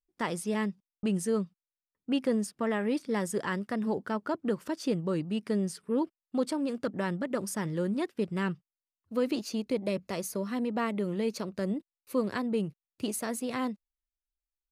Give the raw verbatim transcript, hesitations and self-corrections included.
tại Di An, Bình Dương. Beacons Polaris là dự án căn hộ cao cấp được phát triển bởi Beacons Group, một trong những tập đoàn bất động sản lớn nhất Việt Nam. Với vị trí tuyệt đẹp tại số hai mươi ba đường Lê Trọng Tấn, phường An Bình, thị xã Di An,